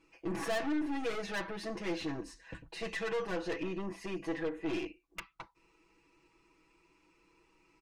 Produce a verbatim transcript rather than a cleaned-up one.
In Simon Vouet's representations, two turtle doves are eating seeds at her feet.